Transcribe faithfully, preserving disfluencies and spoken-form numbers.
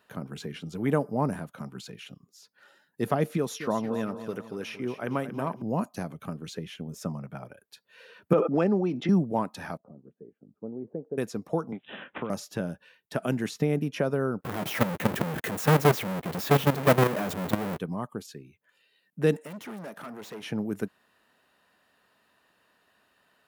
conversations, and we don't want to have conversations. If I feel strongly on a political issue, I might not want to have a conversation with someone about it. But when we do want to have conversations, when we think that it's important for us to, to understand each other and perhaps try to come to a consensus or make a decision together as we do in a democracy, then entering that conversation with the